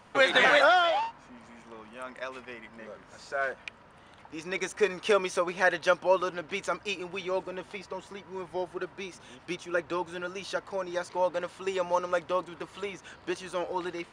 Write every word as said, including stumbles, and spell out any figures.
With the, with oh. These little young elevated niggas. Sorry. These niggas couldn't kill me, so we had to jump all of the beats. I'm eating, we all gonna feast. Don't sleep, you involved with the beast. Beat you like dogs in a leash. I corny, I score, gonna flee. I'm on them like dogs with the fleas. Bitches on all of they